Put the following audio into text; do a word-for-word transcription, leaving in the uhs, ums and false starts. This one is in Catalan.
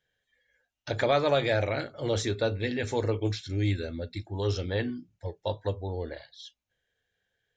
Acabada la guerra, la ciutat vella fou reconstruïda meticulosament pel poble polonès.